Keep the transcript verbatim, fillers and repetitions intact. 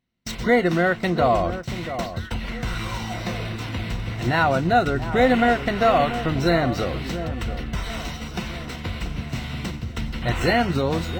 Great American Dog. And now another Great American Dog from Zamzows. At Zamzows,